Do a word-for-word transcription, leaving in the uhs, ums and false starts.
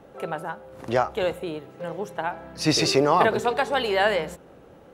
¿Qué más da? Ya. Quiero decir, nos gusta. Sí, sí, sí, no. Pero que son casualidades.